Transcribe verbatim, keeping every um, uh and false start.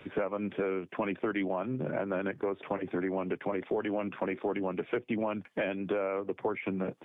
seven to twenty thirty-one, and then it goes twenty thirty-one to twenty forty-one, twenty forty-one to fifty-one, and uh, the portion that